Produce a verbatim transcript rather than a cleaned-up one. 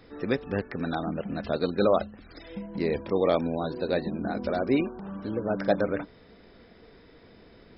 ቤት በሕክምና መምህርነት አገልግለዋል። የፕሮግራሙ አዘጋጅና አቅራቢ ልባት ካደረገ